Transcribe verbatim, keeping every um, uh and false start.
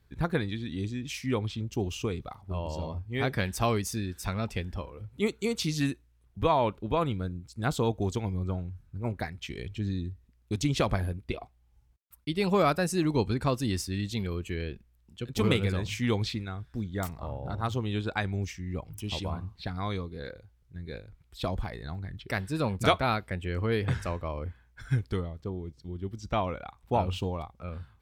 他可能就是也是虚荣心作祟吧，我不知道，哦、因为他可能超一次尝到甜头了。因为因为其实我不知道，我不知道你们那时候国中有没有这种那种感觉，就是有进校排很屌，一定会啊。但是如果不是靠自己的实力进的，我觉得就就每个人虚荣心啊不一样啊。哦、那他说明就是爱慕虚荣，就喜欢想要有个那个校排的那种感觉。干这种长大感觉会很糟糕哎、欸。对啊，这我我就不知道了啦，不好说啦。嗯。